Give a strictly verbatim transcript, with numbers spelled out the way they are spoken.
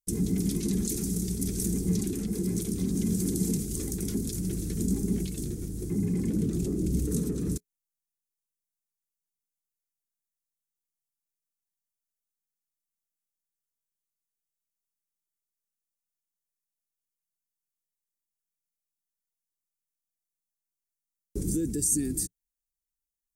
The descent.